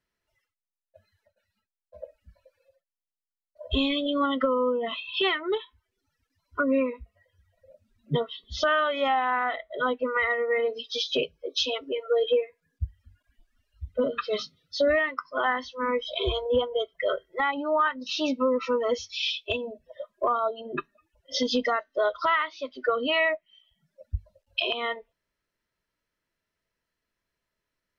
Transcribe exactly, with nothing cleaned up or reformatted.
And you want to go to him over here. No, so yeah, like in my other video, you just take the champion blade here. But just so we're in class merge and the undead goat. Now you want the cheeseburger for this, and well, you since you got the class, you have to go here and